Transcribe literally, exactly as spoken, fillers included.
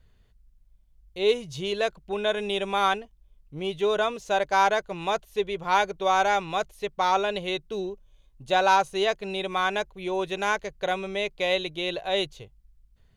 एहि झीलक पुनर्निर्माण, मिजोरम सरकारक मत्स्य विभाग द्वारा मत्स्य पालन हेतु जलाशयक निर्माणक योजनाक क्रममे कयल गेल अछि।